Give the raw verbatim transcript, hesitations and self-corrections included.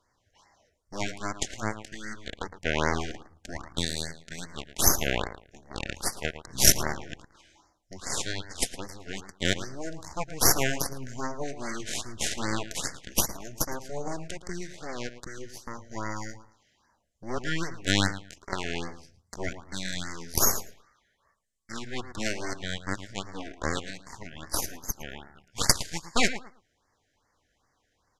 We were talking about the name in the chat last episode. It seems to make anyone publicizing her relationships, it sounds everyone to be happy for her. What do you think of Brittany's inability to handle any criticism?